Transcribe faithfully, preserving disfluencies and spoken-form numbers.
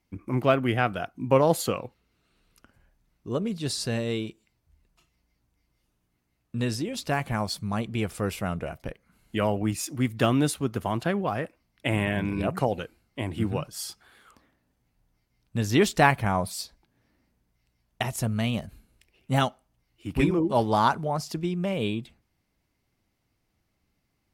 I'm glad we have that. But also, let me just say, Nazir Stackhouse might be a first-round draft pick. Y'all, we, we've done this with Devontae Wyatt, and yep. called it, and he mm-hmm. was. Nazir Stackhouse, that's a man. Now, he can we, move. A lot wants to be made